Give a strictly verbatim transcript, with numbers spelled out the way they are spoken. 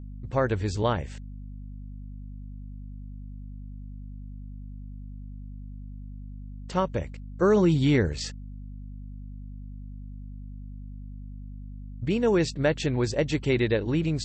part of his life. Early years. Benoist Mechan was educated at leading